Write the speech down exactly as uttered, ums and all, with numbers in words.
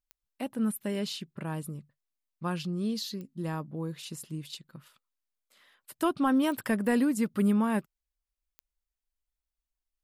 Это настоящий праздник, важнейший для обоих счастливчиков. В тот момент, когда люди понимают,